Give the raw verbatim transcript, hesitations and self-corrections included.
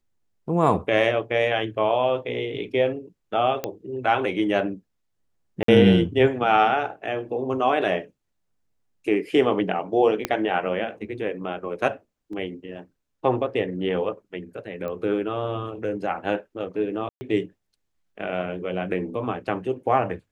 đúng không? Ok, ok, anh có cái ý kiến đó cũng đáng để ghi nhận. Thế Ừ. nhưng mà em cũng muốn nói này, thì khi mà mình đã mua được cái căn nhà rồi á, thì cái chuyện mà nội thất mình à, không có tiền nhiều á, mình có thể đầu tư nó đơn giản hơn, đầu tư nó ít đi. Ờ, gọi là đừng có mà chăm chút quá là được.